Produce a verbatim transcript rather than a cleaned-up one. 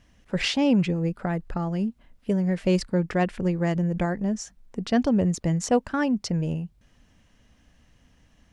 "For shame, Joey!" cried Polly, feeling her face grow dreadfully red in the darkness. "The gentleman's been so kind to me."